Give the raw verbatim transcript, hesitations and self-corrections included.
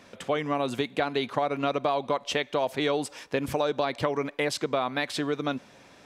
Between runners, Vic Gundy, Crichton Nutterbale got checked off heels, then followed by Kelton Escobar, Maxi Rhythm and